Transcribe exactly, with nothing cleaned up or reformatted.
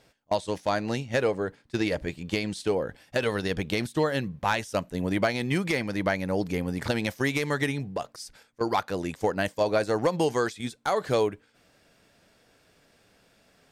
Also, finally, head over to the Epic Game Store. Head over to the Epic Game Store and buy something. Whether you're buying a new game, whether you're buying an old game, whether you're claiming a free game or getting bucks for Rocket League, Fortnite, Fall Guys, or Rumbleverse, use our code